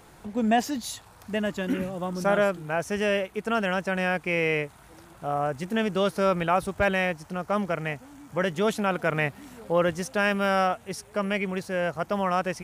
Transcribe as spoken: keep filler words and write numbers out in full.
कोई मैसेज देना चाहते हो अवाम? सर मैसेज इतना देना चाहते हैं कि जितने भी दोस्त मिलाद से पहले जितना कम करने बड़े जोश नाल करने और जिस टाइम इस कम्मे की मुड़ी से ख़त्म होना तो